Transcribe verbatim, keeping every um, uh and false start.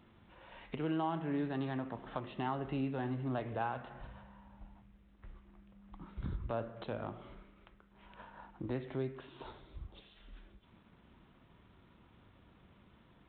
It will not reduce any kind of functionalities or anything like that, but uh, these tweaks